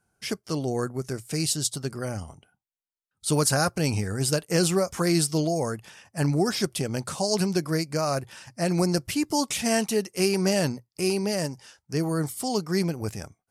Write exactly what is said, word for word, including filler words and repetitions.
worship the Lord with their faces to the ground. So what's happening here is that Ezra praised the Lord and worshiped him and called him the great God. And when the people chanted, Amen, Amen, they were in full agreement with him.